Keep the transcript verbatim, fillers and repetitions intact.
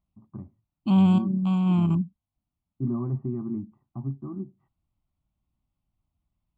Express. Mm, Y luego le sigue Bleach. ¿Has visto Bleach?